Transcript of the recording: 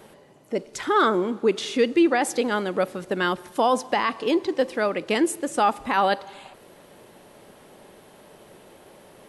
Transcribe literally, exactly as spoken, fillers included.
The tongue, which should be resting on the roof of the mouth, falls back into the throat against the soft palate